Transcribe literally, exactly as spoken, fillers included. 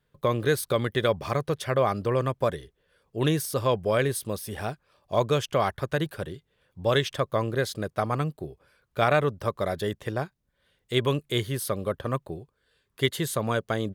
କଂଗ୍ରେସ କମିଟିର ଭାରତ ଛାଡ଼ ଆନ୍ଦୋଳନ ପରେ ଉଣେଇଶ ଶହ ବୟାଳିଶ ମସିହା ଅଗଷ୍ଟ ଆଠ ତାରିଖରେ ବରିଷ୍ଠ କଂଗ୍ରେସ ନେତାମାନଙ୍କୁ କାରାରୁଦ୍ଧ କରାଯାଇଥିଲା ଏବଂ ଏହି ସଂଗଠନକୁ କିଛି ସମୟ ପାଇଁ